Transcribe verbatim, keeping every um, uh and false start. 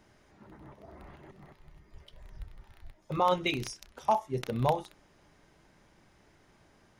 Among these, coffee is the most